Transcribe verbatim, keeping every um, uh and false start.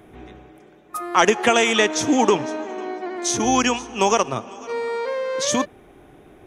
അടുക്കളയിലെ ചൂടും ചൂരും നുകർന്ന്